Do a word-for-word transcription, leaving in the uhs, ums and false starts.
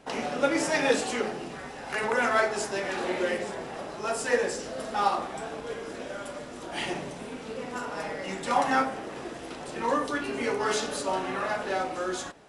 Let me say this too. Okay, we're going to write this thing in two days. Let's say this. Um, you don't have, in order for it to be a worship song, you don't have to have verse.